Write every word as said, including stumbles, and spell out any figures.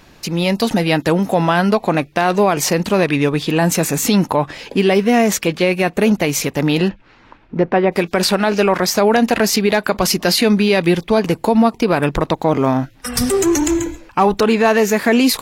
mediante un comando conectado al centro de videovigilancia C cinco, y la idea es que llegue a treinta y siete mil. Detalla que el personal de los restaurantes recibirá capacitación vía virtual de cómo activar el protocolo. Autoridades de Jalisco